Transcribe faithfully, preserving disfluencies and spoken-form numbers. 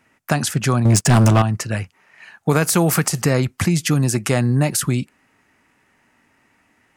Thanks for joining us down the line today. Well, that's all for today. Please join us again next week.